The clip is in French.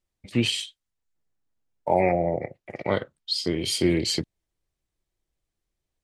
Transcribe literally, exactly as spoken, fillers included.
Plus, en, ouais, c'est, c'est, c'est